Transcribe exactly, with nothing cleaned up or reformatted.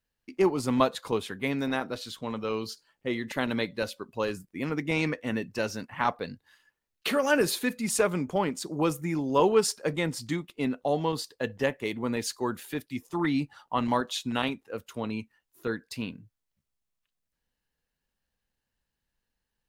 it was a much closer game than that. That's just one of those, hey, you're trying to make desperate plays at the end of the game, and it doesn't happen. Carolina's fifty-seven points was the lowest against Duke in almost a decade when they scored fifty-three on March ninth of twenty thirteen.